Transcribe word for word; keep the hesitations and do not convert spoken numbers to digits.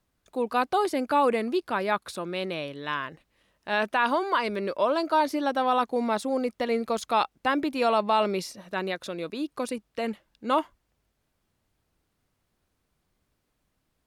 Kuulkaa, toisen kauden vikajakso meneillään. Tämä homma ei mennyt ollenkaan sillä tavalla, kun mä suunnittelin, koska tämän piti olla valmis tämän jakson jo viikko sitten. No,